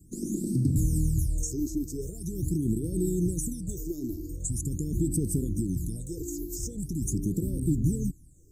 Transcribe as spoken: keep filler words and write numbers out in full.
Слушайте радио Крым Реалии на средних волнах. Частота пятьсот сорок девять килогерц в семь тридцать утра и днем.